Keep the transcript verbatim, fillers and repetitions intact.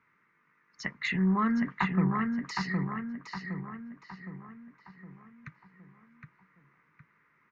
Section one, Section upper right, upper right, upper right, upper right, upper right, upper right.